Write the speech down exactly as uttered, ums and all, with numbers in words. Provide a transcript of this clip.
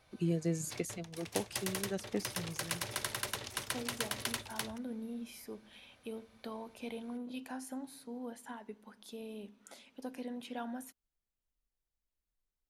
E às vezes esquecemos um pouquinho das pessoas, né? Pois é, e falando nisso, eu tô querendo uma indicação sua, sabe? Porque eu tô querendo tirar umas